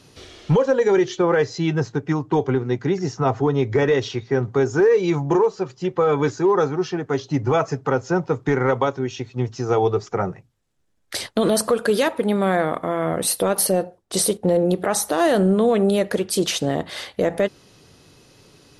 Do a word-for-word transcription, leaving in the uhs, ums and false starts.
Можно ли говорить, что в России наступил топливный кризис на фоне горящих эн пэ зэ и вбросов типа вэ эс о разрушили почти двадцать процентов перерабатывающих нефтезаводов страны? Ну, насколько я понимаю, ситуация действительно непростая, но не критичная. И опять